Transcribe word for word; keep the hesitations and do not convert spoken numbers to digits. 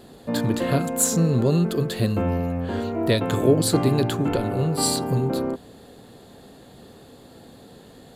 mit Herzen, Mund und Händen, der große Dinge tut an uns und